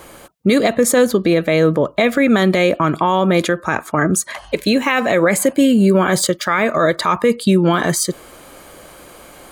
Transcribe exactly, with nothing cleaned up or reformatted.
New episodes will be available every Monday on all major platforms. If you have a recipe you want us to try or a topic you want us to